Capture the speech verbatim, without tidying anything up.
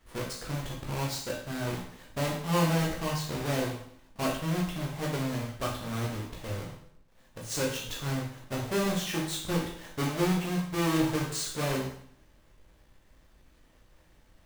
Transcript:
for it's come to pass that thou, when are thou cast away, art not in heaven then but an idle tale. At such a time the horse should split, the raging bull would sway,